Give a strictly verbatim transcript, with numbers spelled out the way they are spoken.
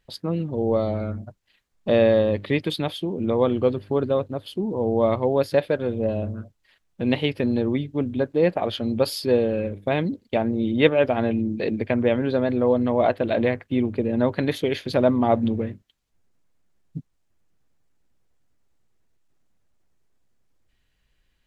اصلا هو آه كريتوس نفسه اللي هو الجاد اوف وور دوت نفسه، هو هو سافر آه ناحية النرويج والبلاد ديت علشان بس آه فاهم يعني يبعد عن ال- اللي كان بيعمله زمان، اللي هو ان هو قتل آلهة كتير وكده. يعني هو كان نفسه يعيش في سلام مع ابنه باين.